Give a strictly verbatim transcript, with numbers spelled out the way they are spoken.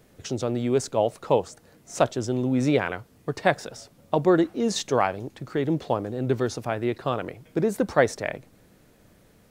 Actions on the U S Gulf Coast, such as in Louisiana or Texas. Alberta is striving to create employment and diversify the economy, but is the price tag